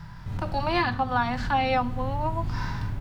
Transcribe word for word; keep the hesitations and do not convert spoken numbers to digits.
แต่กูไม่อยากทำร้ายใครอ่ะมึง